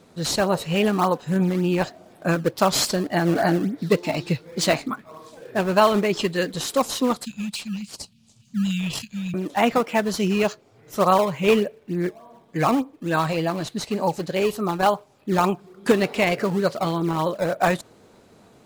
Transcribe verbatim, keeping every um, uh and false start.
Dus zelf helemaal op hun manier uh, betasten en, en bekijken, zeg maar. We hebben wel een beetje de, de stofsoorten uitgelegd. Maar um, eigenlijk hebben ze hier vooral heel lang, ja heel lang is misschien overdreven, maar wel lang kunnen kijken hoe dat allemaal uh, uit